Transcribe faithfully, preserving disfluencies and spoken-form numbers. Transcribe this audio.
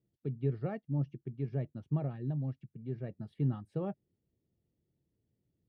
поддержать. Можете поддержать нас морально, можете поддержать нас финансово.